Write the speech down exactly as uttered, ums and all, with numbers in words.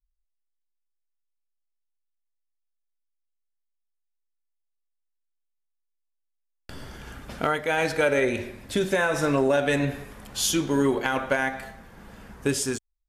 Alright guys, got a two thousand eleven Subaru Outback. This is